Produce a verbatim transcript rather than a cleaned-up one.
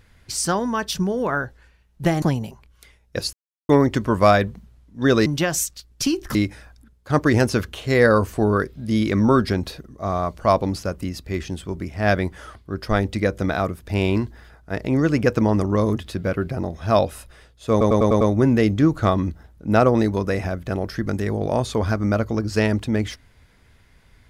So much more than cleaning. Yes, they're going to provide really just teeth cleaning. Comprehensive care for the emergent uh, problems that these patients will be having. We're trying to get them out of pain uh, and really get them on the road to better dental health. So, so when they do come, not only will they have dental treatment, they will also have a medical exam to make sure